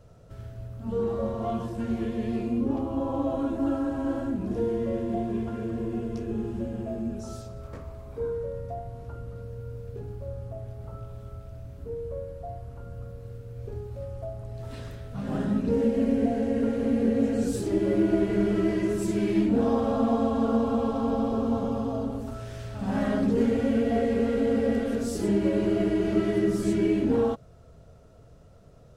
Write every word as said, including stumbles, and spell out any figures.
Nothing more than this. And this is enough. And this is enough.